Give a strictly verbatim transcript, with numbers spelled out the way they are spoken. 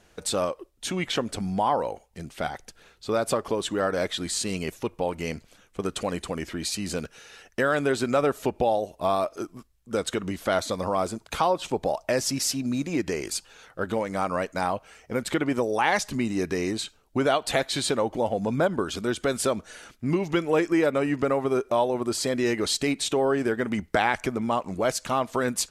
It's uh, two weeks from tomorrow, in fact. So that's how close we are to actually seeing a football game for the twenty twenty-three season. Aaron, there's another football uh, that's going to be fast on the horizon. College football, S E C Media Days are going on right now, and it's going to be the last Media Days without Texas and Oklahoma members. And there's been some movement lately. I know you've been over the all over the San Diego State story. They're going to be back in the Mountain West Conference.